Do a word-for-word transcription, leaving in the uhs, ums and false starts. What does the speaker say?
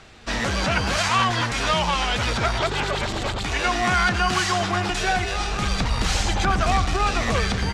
I don't even know how I did it. You know why I know we're gonna win today? Because of our brotherhood.